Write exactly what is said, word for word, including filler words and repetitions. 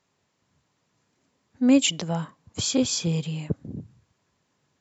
меч два все серии